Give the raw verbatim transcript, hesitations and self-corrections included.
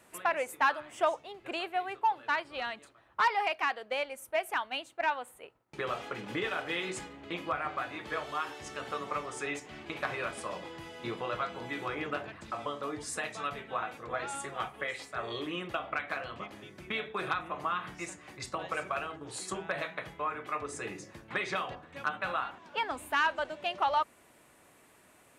Para o estado, um show incrível e contagiante. Olha o recado dele especialmente para você. Pela primeira vez em Guarapari, Bel Marques cantando para vocês em carreira solo. E eu vou levar comigo ainda a banda oito sete nove quatro. Vai ser uma festa linda pra caramba. Pipo e Rafa Marques estão preparando um super repertório para vocês. Beijão, até lá. E no sábado, quem coloca